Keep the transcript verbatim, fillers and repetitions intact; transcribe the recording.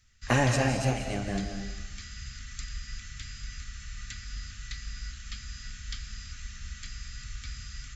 อ่าใช่ใช่แนวนั้น